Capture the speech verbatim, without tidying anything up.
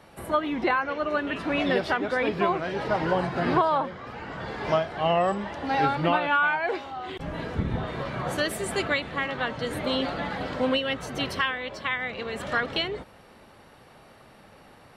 Slow you down a little in between, yes, which I'm yes, grateful. I do. I just have one thing oh. to say. My arm my is arm, not my arm. So this is the great part about Disney. When we went to do Tower of Terror, it was broken.